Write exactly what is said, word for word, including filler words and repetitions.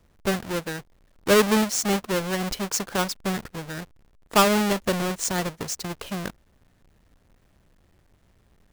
Burnt River. Road leaves Snake River and takes across Burnt River, following up the north side of this to the camp.